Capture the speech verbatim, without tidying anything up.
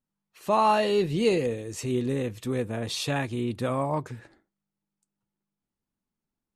Five years he lived with a shaggy dog.